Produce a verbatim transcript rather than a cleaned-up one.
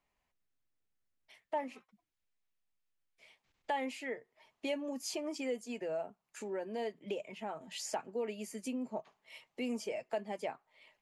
但是但是边牧清晰的记得主人的脸上闪过了一丝惊恐，并且跟他讲，